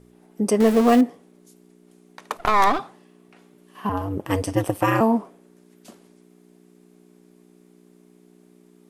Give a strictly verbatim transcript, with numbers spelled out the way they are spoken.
And another one. R. Um, and another vowel.